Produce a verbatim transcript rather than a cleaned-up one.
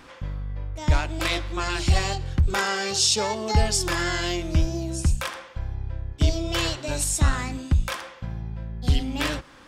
God made my head, my shoulders, my knees. He made the sun.